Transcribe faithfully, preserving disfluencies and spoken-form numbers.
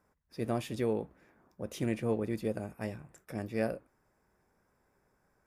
所以当时就我听了之后，我就觉得，哎呀，感觉